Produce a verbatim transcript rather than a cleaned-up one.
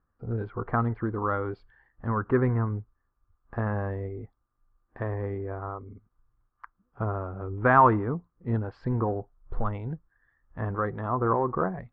as we're counting through the rows, and we're giving them a, a um, uh, value in a single plane, and right now they're all gray.